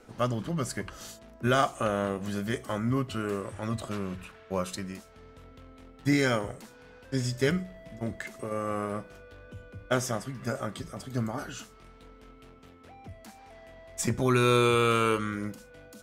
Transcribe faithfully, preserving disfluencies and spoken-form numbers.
pas de retour parce que là, euh, vous avez un autre, euh, un autre euh, truc pour acheter des, des, euh, des items. Donc, euh, là, c'est un truc, un, un truc d'amarrage. C'est pour le...